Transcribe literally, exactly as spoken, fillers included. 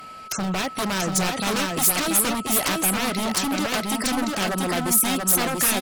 खुम्बा तेमाल जात्रामा स्थायी समिति आतामा रिमछिम र अतिक्रमण तहमा लगासी सरकार